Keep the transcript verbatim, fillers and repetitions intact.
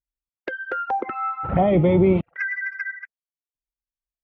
Hey, baby.